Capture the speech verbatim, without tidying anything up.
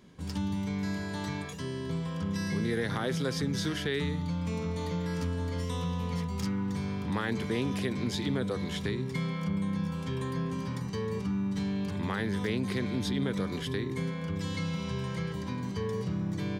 Ihre Häusler sind so schön. Meinetwegen könnten sie immer dort stehen. Meinetwegen könnten sie immer dort stehen.